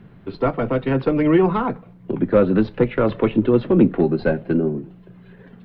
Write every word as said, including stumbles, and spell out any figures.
The stuff? I thought you had something real hot. Well, because of this picture, I was pushing to a swimming pool this afternoon.